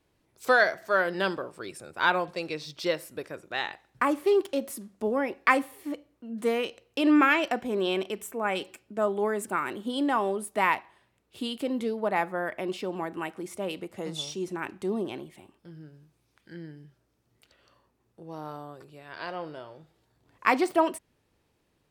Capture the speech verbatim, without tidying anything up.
For for a number of reasons. I don't think it's just because of that. I think it's boring. I th- they, in my opinion, it's like the allure is gone. He knows that he can do whatever and she'll more than likely stay because mm-hmm. she's not doing anything. Mm-hmm. Mm. Well, yeah, I don't know. I just don't.